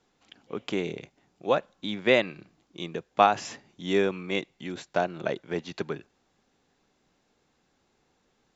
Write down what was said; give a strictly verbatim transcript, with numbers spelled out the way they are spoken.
Okay, what event in the past year made you stun like vegetable?